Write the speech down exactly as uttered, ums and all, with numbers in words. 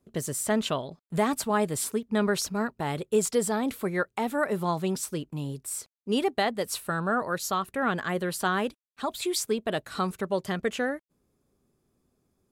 is essential. That's why the Sleep Number Smart Bed is designed for your ever-evolving sleep needs. Need a bed that's firmer or softer on either side? Helps you sleep at a comfortable temperature?